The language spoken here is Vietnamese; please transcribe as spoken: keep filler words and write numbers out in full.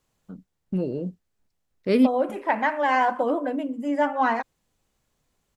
Ngủ. Thế thì Tối thì khả năng là tối hôm đấy mình đi ra ngoài